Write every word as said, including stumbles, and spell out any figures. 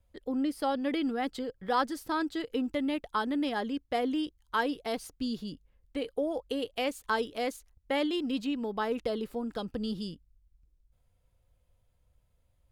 उन्नी सौ नड़िनुए च राजस्थान च इंटरनेट आह्‌नने आह्‌ली पैह्‌ली आई.ऐस्स.पी. ही ते ओ.ए.ऐस्स.आई.ऐस्स. पैह्‌ली निजी मोबाइल टेलीफोन कंपनी ही।